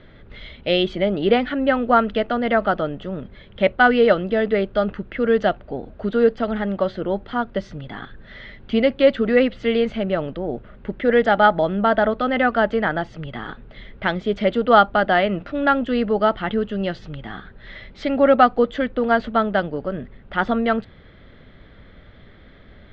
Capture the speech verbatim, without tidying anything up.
A씨는 일행 한 명과 함께 떠내려가던 중 갯바위에 연결돼 있던 부표를 잡고 구조 요청을 한 것으로 파악됐습니다. 뒤늦게 조류에 휩쓸린 세 명도 부표를 잡아 먼 바다로 떠내려가진 않았습니다. 당시 제주도 앞바다엔 풍랑주의보가 발효 중이었습니다. 신고를 받고 출동한 소방당국은 다섯 명